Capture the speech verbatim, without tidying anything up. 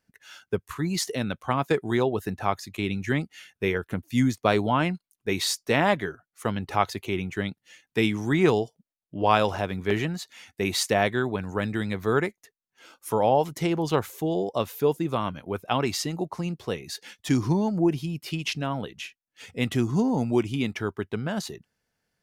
The priest and the prophet reel with intoxicating drink. They are confused by wine. They stagger from intoxicating drink. They reel while having visions. They stagger when rendering a verdict. For all the tables are full of filthy vomit, without a single clean place. To whom would he teach knowledge? And to whom would he interpret the message?